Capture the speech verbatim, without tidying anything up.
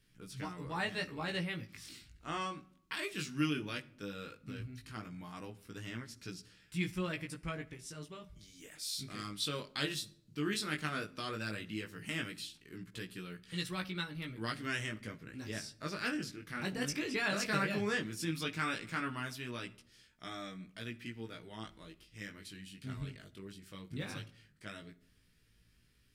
That's kind why, of why the why the hammocks? Um, I just really like the the mm-hmm. kind of model for the hammocks because. Do you feel like it's a product that sells well? Yes. Okay. Um. So I just the reason I kind of thought of that idea for hammocks in particular. And it's Rocky Mountain Hammock. Rocky Mountain Hammock Company. Nice. Yeah. I was like, I think it's kind of. Uh, cool that's name. good. Yeah. That's like kind of yeah. cool name. It seems like kind of it kind of reminds me like. Um, I think people that want like hammocks are usually kind of mm-hmm. like outdoorsy folk. And yeah. It's like kind of. A,